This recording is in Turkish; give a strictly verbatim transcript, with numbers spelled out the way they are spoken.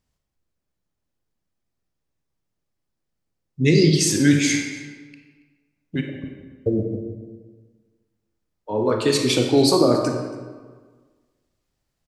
Ne ikisi? Üç. Üç. Allah keşke şaka olsa da artık